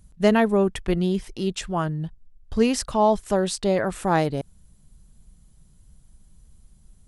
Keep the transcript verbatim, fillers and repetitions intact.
Then I wrote beneath each one, "Please call Thursday or Friday."